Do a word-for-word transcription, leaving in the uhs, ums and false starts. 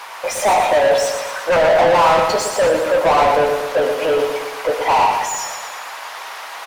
settlers were allowed to still provide the, the paid the tax.